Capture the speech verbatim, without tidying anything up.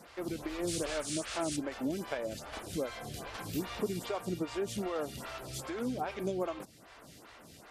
able to be able to have enough time to make one pass, but he's put himself in a position where, Stu, I can know what I'm